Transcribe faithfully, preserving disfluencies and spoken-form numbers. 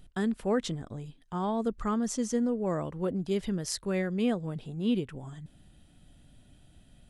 Unfortunately, all the promises in the world wouldn't give him a square meal when he needed one.